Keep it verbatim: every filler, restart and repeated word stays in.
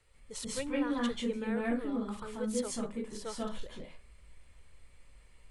The spring latch of the American lock found its socket softly.